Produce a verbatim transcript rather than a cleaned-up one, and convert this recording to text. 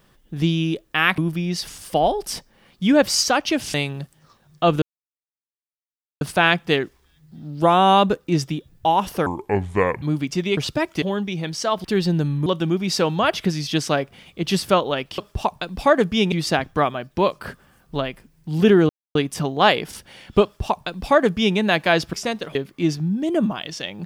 the act movie's fault. You have such a thing of the, the fact that Rob is the author of that movie. To the perspective, Hornby himself is in the love the movie so much because he's just like, it just felt like part of being Cusack brought my book like literally to life. But part of being in that guy's extent that is minimizing